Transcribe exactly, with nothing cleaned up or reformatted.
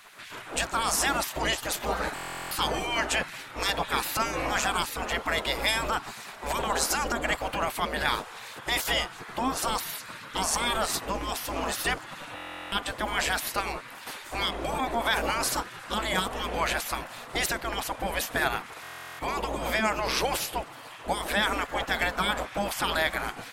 de trazer as políticas públicas na saúde, na educação, na geração de emprego e renda, valorizando a agricultura familiar. Enfim, todas as, as áreas do nosso município de ter uma gestão, uma boa governança aliada a uma boa gestão. Isso é que o nosso povo espera. Quando o governo justo governa com integridade, o povo se alegra.